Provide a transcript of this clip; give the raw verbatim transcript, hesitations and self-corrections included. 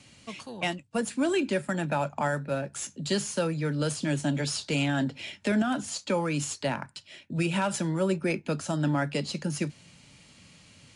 Oh, cool. And what's really different about our books, just so your listeners understand, they're not story stacked. We have some really great books on the market. Chicken Soup